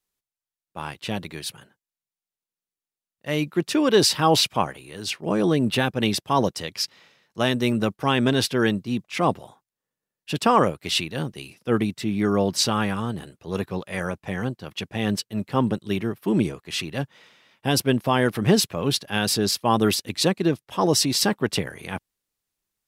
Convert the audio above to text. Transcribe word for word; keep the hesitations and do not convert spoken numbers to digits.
by Chad de Guzman. A gratuitous house party is roiling Japanese politics, landing the prime minister in deep trouble. Shotaro Kishida, the thirty-two-year-old scion and political heir apparent of Japan's incumbent leader Fumio Kishida, has been fired from his post as his father's executive policy secretary after